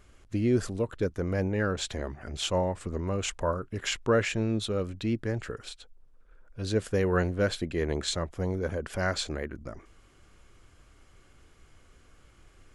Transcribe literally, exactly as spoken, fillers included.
The youth looked at the men nearest him and saw, for the most part, expressions of deep interest, as if they were investigating something that had fascinated them.